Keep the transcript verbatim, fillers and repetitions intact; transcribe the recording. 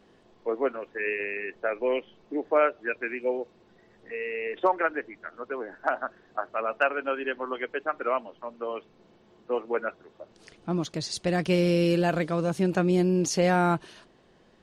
pues bueno, se, estas dos trufas, ya te digo, eh, son grandecitas, no te voy a, hasta la tarde no diremos lo que pesan, pero vamos, son dos dos buenas trufas. Vamos, que se espera que la recaudación también sea